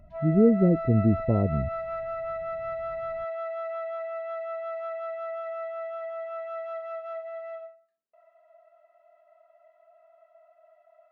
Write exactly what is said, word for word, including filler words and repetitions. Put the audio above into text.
You will write from Wiesbaden.